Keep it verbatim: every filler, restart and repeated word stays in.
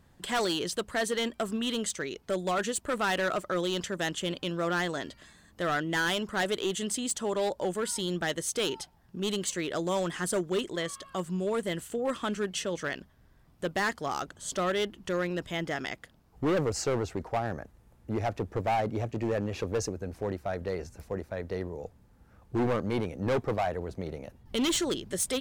Kelly is the president of Meeting Street, the largest provider of early intervention in Rhode Island. There are nine private agencies total overseen by the state. Meeting Street alone has a wait list of more than four hundred children. The backlog started during the pandemic. We have a service requirement. You have to provide, you have to do that initial visit within forty-five days, the forty-five day rule. We weren't meeting it. No provider was meeting it. Initially, the state